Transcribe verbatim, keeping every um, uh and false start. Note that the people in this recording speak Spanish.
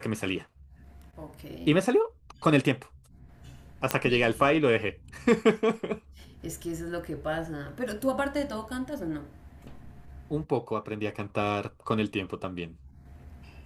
que me salía. Okay. Y me salió con el tiempo. Hasta que llegué al F A y lo dejé. Es que eso es lo que pasa. Pero tú aparte de todo cantas o no? Un poco aprendí a cantar con el tiempo también.